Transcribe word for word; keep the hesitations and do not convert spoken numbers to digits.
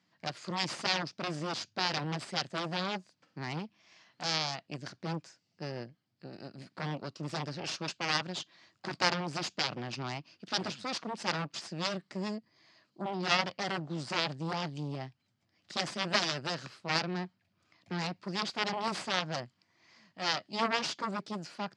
a fruição, os prazeres para uma certa idade, não é? Uh, e de repente, uh, uh, com, utilizando as suas palavras, cortaram-nos as pernas, não é? E portanto as pessoas começaram a perceber que o melhor era gozar dia a dia, que essa ideia da reforma, não é, podia estar ameaçada. Uh, eu acho que houve aqui de facto